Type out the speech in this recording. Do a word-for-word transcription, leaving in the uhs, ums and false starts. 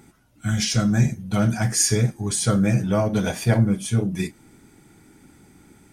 Un chemin donne accès au sommet lors de la fermeture des '.